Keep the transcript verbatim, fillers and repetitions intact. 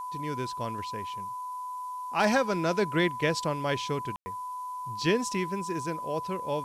continue this conversation. I have another great guest on my show today. Jen Stevens is an author of